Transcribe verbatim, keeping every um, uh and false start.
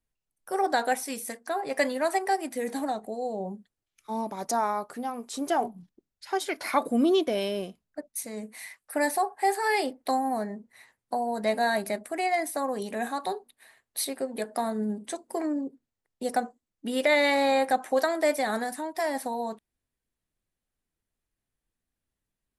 끌어나갈 수 있을까? 약간 이런 생각이 들더라고. 아, 맞아. 그냥 진짜 어, 사실 다 고민이 돼. 그치. 그래서 회사에 있던, 어, 내가 이제 프리랜서로 일을 하던 지금 약간 조금, 약간 미래가 보장되지 않은 상태에서